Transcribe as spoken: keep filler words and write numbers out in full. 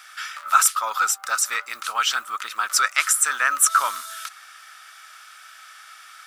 Was braucht es, dass wir in Deutschland wirklich mal zur Exzellenz kommen?